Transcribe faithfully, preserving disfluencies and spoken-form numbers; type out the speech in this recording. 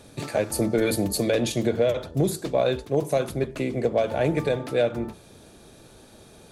Zum Bösen, zum Menschen gehört, muss Gewalt notfalls mit Gegengewalt eingedämmt werden.